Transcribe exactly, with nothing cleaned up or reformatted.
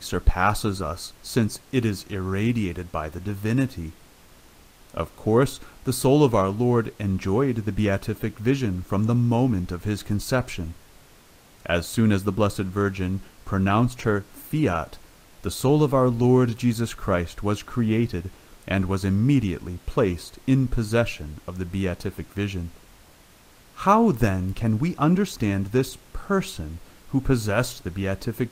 surpasses us, since it is irradiated by the divinity. Of course, the soul of our Lord enjoyed the beatific vision from the moment of his conception. As soon as the Blessed Virgin pronounced her fiat, the soul of our Lord Jesus Christ was created and was immediately placed in possession of the beatific vision. How then can we understand this person who possessed the beatific